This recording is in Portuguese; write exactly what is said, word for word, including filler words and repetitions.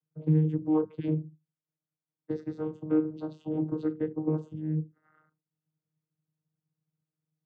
Tipo, aqui, pesquisando sobre alguns assuntos aqui que eu gosto de